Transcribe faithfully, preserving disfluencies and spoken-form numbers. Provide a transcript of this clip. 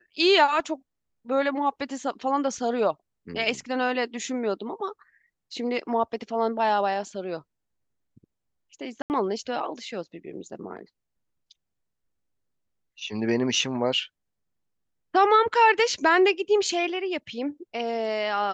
İyi ya, çok böyle muhabbeti sa- falan da sarıyor. Ya Hmm. eskiden öyle düşünmüyordum ama şimdi muhabbeti falan baya baya sarıyor. İşte zamanla işte alışıyoruz birbirimize maalesef. Şimdi benim işim var. Tamam kardeş, ben de gideyim şeyleri yapayım. Ee,